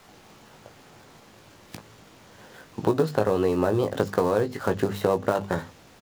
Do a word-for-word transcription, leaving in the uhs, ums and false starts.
Буду стороной маме разговаривать, хочу все обратно.